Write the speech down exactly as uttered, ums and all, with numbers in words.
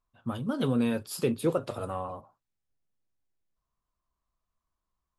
まあ今でもね、すでに強かったからな。